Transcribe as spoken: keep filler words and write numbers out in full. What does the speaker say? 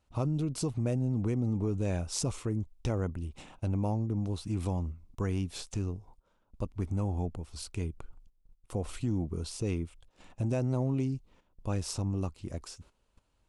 Hundreds of men and women were there, suffering terribly, and among them was Yvonne, brave still, but with no hope of escape. For few were saved, and then only by some lucky accident.